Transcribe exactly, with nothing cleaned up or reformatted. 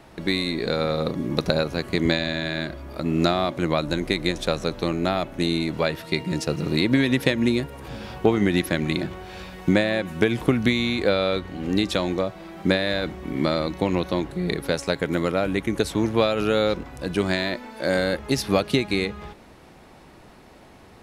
भी बताया था कि मैं ना अपने वालिदैन के अगेंस्ट जा सकता हूँ, ना अपनी वाइफ के अगेंस्ट जा सकता हूँ। ये भी मेरी फैमिली है, वो भी मेरी फैमिली है। मैं बिल्कुल भी नहीं चाहूँगा, मैं कौन होता हूँ कि फ़ैसला करने वाला, लेकिन कसूरवार जो हैं इस वाक़ये के